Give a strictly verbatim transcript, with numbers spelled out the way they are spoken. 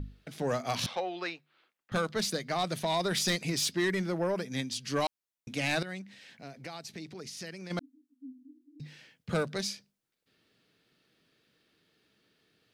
for a, a holy purpose, that God the Father sent His Spirit into the world, and it's drawing and gathering uh, God's people. He's setting them up for purpose.